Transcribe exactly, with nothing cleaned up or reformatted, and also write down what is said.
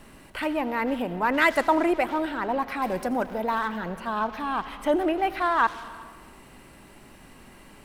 ถ้าอย่างนั้นเห็นว่าน่าจะต้องรีบไปห้องอาหารแล้วล่ะค่ะเดี๋ยวจะหมดเวลาอาหารเช้าค่ะเชิญทางนี้เลยค่ะ